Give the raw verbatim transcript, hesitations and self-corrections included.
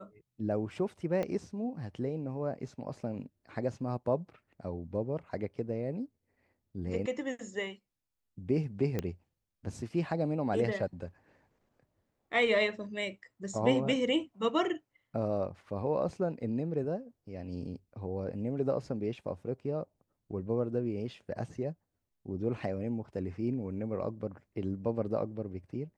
لو شفتي بقى اسمه هتلاقي ان هو اسمه اصلا حاجه اسمها بابر او بابر حاجه كده يعني، لان بيتكتب ازاي؟ ب ب ر، بس في حاجه منهم ايه عليها ده؟ شده. ايوه ايوه فهماك، بس به فهو بهري ببر. اه فهو اصلا النمر ده، يعني هو النمر ده اصلا بيعيش في افريقيا، والببر ده بيعيش في اسيا، ودول حيوانين مختلفين، والنمر اكبر، الببر ده اكبر بكتير.